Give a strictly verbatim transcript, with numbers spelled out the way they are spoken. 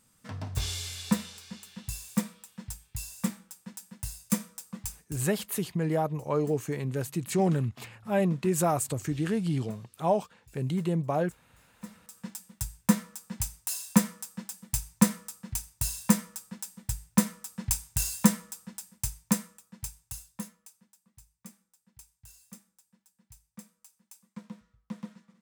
sechzig Milliarden Euro für Investitionen. Ein Desaster für die Regierung, auch wenn die den Ball